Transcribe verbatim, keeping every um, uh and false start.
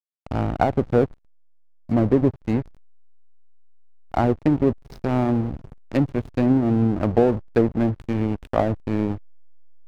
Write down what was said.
uh, Atatürk, my biggest piece. I think it's um, interesting and a bold statement to try to